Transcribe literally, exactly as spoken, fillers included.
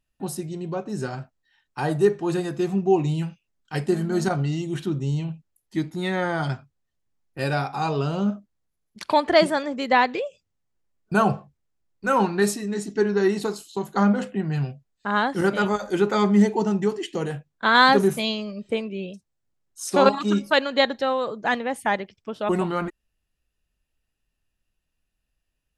consegui me batizar. Aí depois ainda teve um bolinho, aí teve meus Uhum. amigos, tudinho, que eu tinha, era Alan, Com três anos de idade? não, não, nesse, nesse período aí só, só ficava meus primos mesmo. Ah, Eu já sim. tava, eu já tava me recordando de outra história, que Ah, também, sim, entendi. Foi, só outro- que foi no dia do teu aniversário que tu postou a foi no foto. meu